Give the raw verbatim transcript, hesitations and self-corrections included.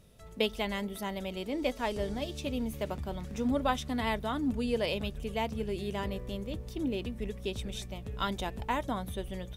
Beklenen düzenlemelerin detaylarına içeriğimizde bakalım. Cumhurbaşkanı Erdoğan bu yılı emekliler yılı ilan ettiğinde kimileri gülüp geçmişti. Ancak Erdoğan sözünü